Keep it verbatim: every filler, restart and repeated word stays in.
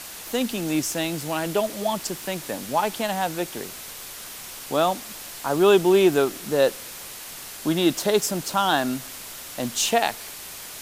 thinking these things when I don't want to think them? Why can't I have victory? Well, I really believe that, that we need to take some time and check